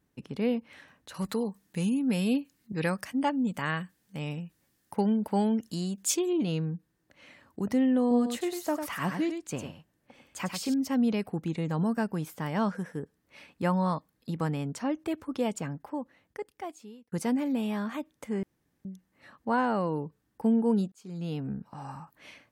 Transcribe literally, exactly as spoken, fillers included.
얘기를 저도 매일매일 노력한답니다. 네, 공공이칠님 오늘로 출석 사흘째 작심삼일의 고비를 넘어가고 있어요. 흐흐. 영어 이번엔 절대 포기하지 않고 끝까지 도전할래요. 하트. 와우. 공공이칠님 어,